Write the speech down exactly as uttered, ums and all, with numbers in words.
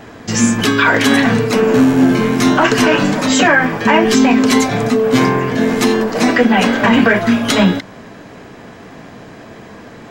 Just hard for him. Okay, sure, I understand. Good night. Happy birthday. Thank you.